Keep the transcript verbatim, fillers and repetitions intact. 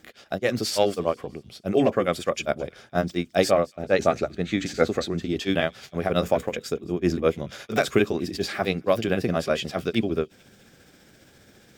and get them to solve the right problems. And all our programs are structured that way. And the A S A R uh, Data Science Lab has been hugely successful for us. We're into year two now, and we have another five projects that we're busily working on. But that's critical, is it's just having, rather than doing anything in isolation, is have the people with the